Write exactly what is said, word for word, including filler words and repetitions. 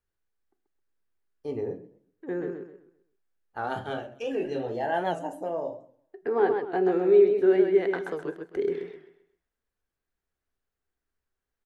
N？ うん。ああ、N でもやらなさそまあ、あの、海沿いで遊ぶっていう。